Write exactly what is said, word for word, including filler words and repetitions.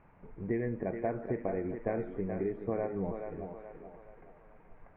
Deben tratarse para evitar su ingreso a la atmósfera.